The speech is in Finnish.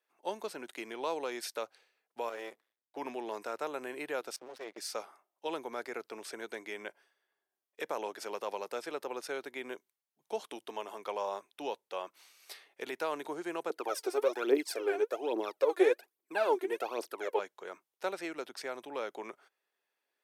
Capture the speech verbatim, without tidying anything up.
onko se nyt kiinni laulajista vai kun mulla on tää tällainen idea tässä musiikissa, olenko mä kirjoittanut sen jotenkin epäloogisella tavalla tai sillä tavalla, että se on jotenkin kohtuuttoman hankalaa tuottaa. Eli tää on niin kuin hyvin opettavaista säveltäjälle itselleen, että huomaa, että okei, että nämä onkin niitä haastavia paikkoja. Tällaisia yllätyksiä aina tulee, kun